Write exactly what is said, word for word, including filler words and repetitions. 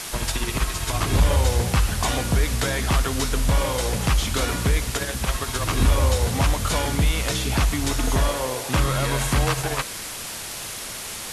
I'm a big bag hunter with the bow. She got a big bag, never drop it low. Mama called me and she happy with the grow. Never ever fall for it.